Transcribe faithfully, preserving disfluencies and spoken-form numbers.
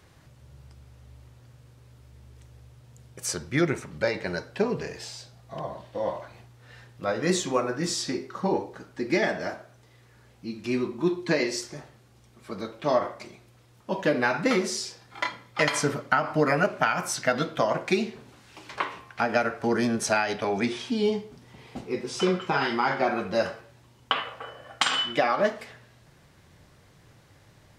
It's a beautiful bacon at two this. Oh boy. Like this one, this cook together, it give a good taste for the turkey. Okay, now this, it's a, I put in a pot, got the turkey. I gotta put inside over here. At the same time, I got the garlic.